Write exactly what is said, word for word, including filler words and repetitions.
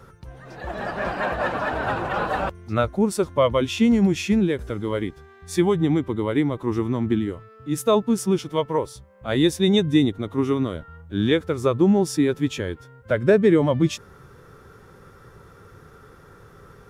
На курсах по обольщению мужчин лектор говорит: сегодня мы поговорим о кружевном белье. Из толпы слышит вопрос: а если нет денег на кружевное? Лектор задумался и отвечает: тогда берем обычное.